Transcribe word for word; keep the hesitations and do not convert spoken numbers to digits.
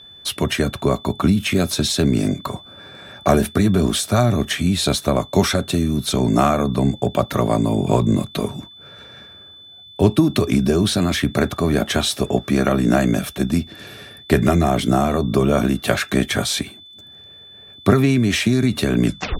Spočiatku ako klíčiace semienko, ale v priebehu stáročí sa stala košatejúcou národom opatrovanou hodnotou. O túto ideu sa naši predkovia často opierali najmä vtedy, keď na náš národ doľahli ťažké časy. Prvými šíriteľmi